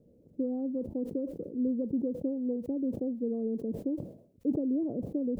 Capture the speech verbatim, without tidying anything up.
P A, votre enquête, les applications n'ont pas de sens de l'orientation, établir sur le